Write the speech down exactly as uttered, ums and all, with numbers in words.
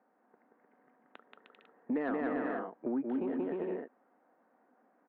Now, now we can't